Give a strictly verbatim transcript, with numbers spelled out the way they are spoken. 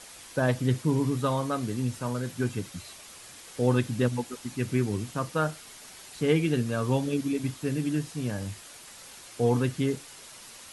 Belki de kurulduğu zamandan beri insanlar hep göç etmiş. Oradaki demografik yapıyı bozmuş. Hatta şeye gidelim ya, Roma'yı bile bittiğini bilirsin yani. Oradaki